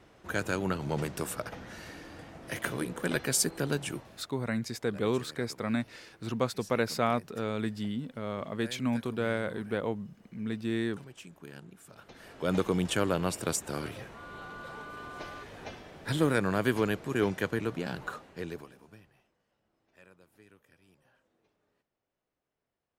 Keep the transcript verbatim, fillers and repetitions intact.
Una un momento fa. Ecco, in quella cassetta laggiù. Hranici z té běloruské strany zhruba sto padesát uh, lidí uh, a většinou to jde, jde o lidi. Quando cominciò la nostra storia. Allora non avevo neppure un capello bianco e le volevo bene. Era davvero carina.